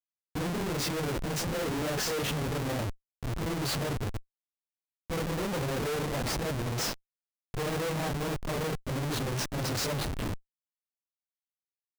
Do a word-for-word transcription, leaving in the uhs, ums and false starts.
Indians here the principal relaxation of the man, including smoking. For the women who avoid abstinence, they will have no public amusements as a substitute.